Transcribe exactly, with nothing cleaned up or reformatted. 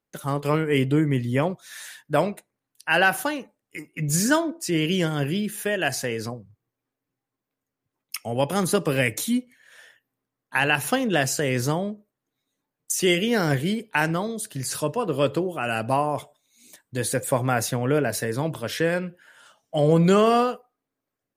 entre un et deux millions. Donc, à la fin, disons que Thierry Henry fait la saison. On va prendre ça pour acquis. À la fin de la saison, Thierry Henry annonce qu'il ne sera pas de retour à la barre de cette formation-là la saison prochaine. On a